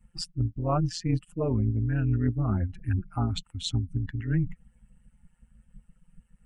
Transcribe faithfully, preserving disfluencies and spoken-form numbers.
As the blood ceased flowing, the man revived and asked for something to drink.